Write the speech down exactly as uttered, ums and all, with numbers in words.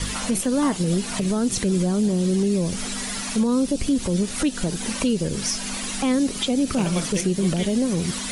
Mister Ladley had once been well known in New York among the people who frequent the theaters, and Jenny Bright was even better known.